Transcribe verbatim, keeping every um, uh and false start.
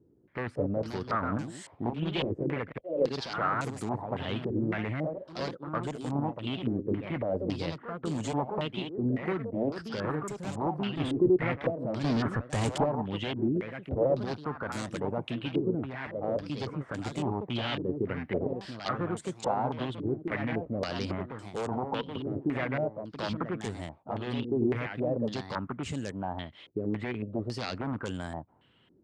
तो सहमत होता हूँ, लेकिन मुझे ऐसा भी लगता है अगर चार दोस्त पढ़ाई करने वाले हैं और अगर उनमें एक नौकरीबाज भी है, तो मुझे लगता है कि उनको देखकर वो भी उनको भी थोड़ा प्रोत्साहन मिल सकता है कि यार मुझे भी थोड़ा बहुत तो करना पड़ेगा, क्योंकि देखो ना आपकी जैसी संगति होती है आप वैसे बनते हो। अगर उसके चार दोस्त बहुत पढ़ने लिखने वाले हैं और वो काफ़ी ज़्यादा कॉम्पिटिटिव हैं, अगर उनको ये है कि यार मुझे कॉम्पिटिशन लड़ना है या मुझे एक दूसरे से आगे निकलना है,